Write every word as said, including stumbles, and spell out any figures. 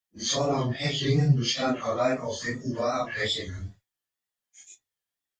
Zollern-Hechlingen bestand allein aus dem Oberab Hechlingen.